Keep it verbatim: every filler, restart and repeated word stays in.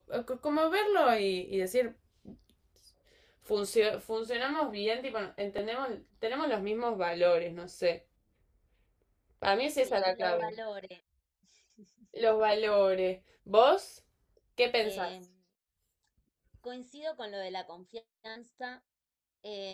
como verlo y, y decir, funcio- funcionamos bien, tipo, entendemos, tenemos los mismos valores, no sé. Para mí es esa Sí, la los clave. valores. Los valores. ¿Vos qué Eh, pensás? Coincido con lo de la confianza.